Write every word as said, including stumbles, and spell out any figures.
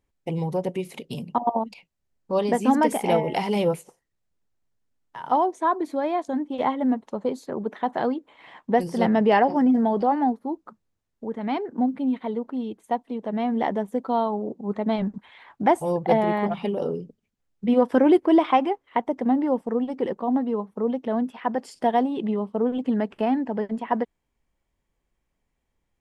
الموضوع ده بيفرق يعني. اه هو بس لذيذ هما ك... بس لو اه الاهل هيوافقوا. آه، صعب شوية عشان في اهل ما بتوافقش وبتخاف قوي. بس لما بالظبط. بيعرفوا ان الموضوع موثوق وتمام ممكن يخلوكي تسافري وتمام، لا ده ثقة و... وتمام. بس اه بجد بيكونوا آه حلو قوي. بيوفروا لك كل حاجة، حتى كمان بيوفروا لك الإقامة، بيوفروا لك لو انت حابة تشتغلي، بيوفروا لك المكان. طب انت حابة